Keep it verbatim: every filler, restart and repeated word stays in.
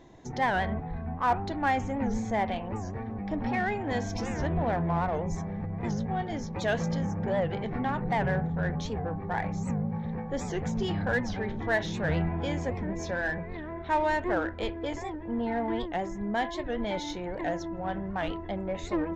seven. Optimizing the settings. Comparing this to similar models, this one is just as good, if not better, for a cheaper price. The sixty hertz refresh rate is a concern. However, it isn't nearly as much of an issue as one might initially